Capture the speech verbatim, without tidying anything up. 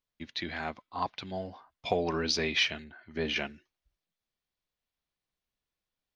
to have optimal polarization vision.